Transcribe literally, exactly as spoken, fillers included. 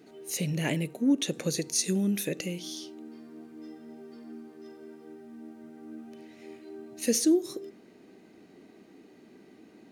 Finde eine gute Position für dich. Versuch